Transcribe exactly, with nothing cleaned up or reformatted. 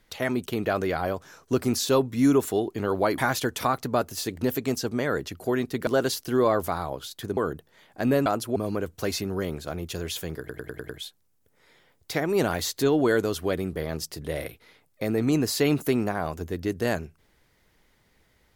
Tammy came down the aisle looking so beautiful in her white. Pastor talked about the significance of marriage according to God. Led us through our vows to the Word, and then God's moment of placing rings on each other's fingers. Tammy and I still wear those wedding bands today, and they mean the same thing now that they did then.